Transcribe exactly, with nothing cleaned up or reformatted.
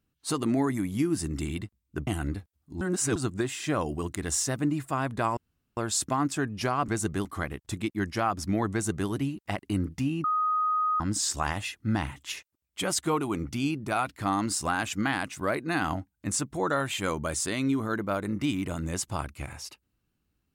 So the more you use Indeed, the and listeners of this show will get a seventy-five dollars sponsored job visibility credit to get your jobs more visibility at Indeed.com slash match. Just go to Indeed.com slash match right now and support our show by saying you heard about Indeed on this podcast.